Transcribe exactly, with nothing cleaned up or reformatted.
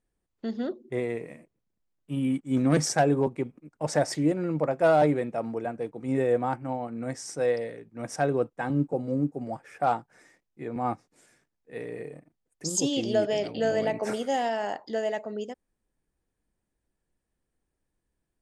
Uh-huh. Eh, y, y no es algo que, o sea, si bien por acá hay venta ambulante de comida y demás, no, no es, eh, no es algo tan común como allá y demás. Eh, tengo que Sí, lo ir en de, algún lo de la momento. comida, lo de la comida